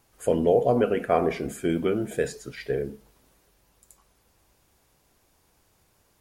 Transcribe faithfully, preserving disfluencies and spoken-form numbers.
von nordamerikanischen Vögeln festzustellen.